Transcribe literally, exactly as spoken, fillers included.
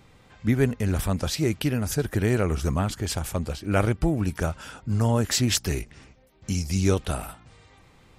Viven en la fantasía y quieren hacer creer a los demás que esa fantasía... La república no existe, idiota.